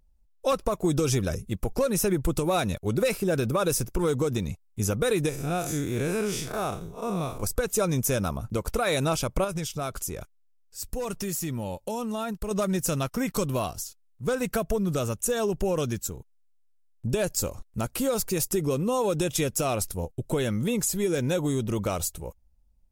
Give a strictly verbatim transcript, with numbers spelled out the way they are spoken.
Otpakuj doživljaj i pokloni sebi putovanje u dve hiljade dvadeset prve. godini. Izaberi de... po specijalnim cenama dok traje naša praznična akcija. Sportissimo, online prodavnica na klik od vas. Velika ponuda za celu porodicu. Deco, na kiosk je stiglo novo dečije carstvo u kojem Wings vile neguju drugarstvo.